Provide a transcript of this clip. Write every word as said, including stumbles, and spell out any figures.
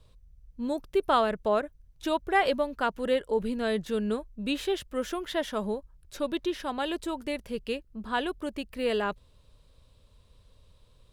মুক্তি পাওয়ার পর, চোপড়া এবং কাপুরের অভিনয়ের জন্য বিশেষ প্রশংসা সহ ছবিটি সমালোচকদের থেকে ভাল প্রতিক্রিয়া লাভ করে।